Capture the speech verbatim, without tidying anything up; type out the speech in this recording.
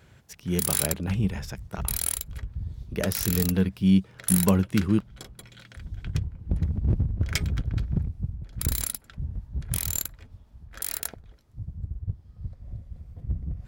اس کیے بغیر نہیں رہ سکتا۔ گیس سلنڈر کی بڑھتی ہوئی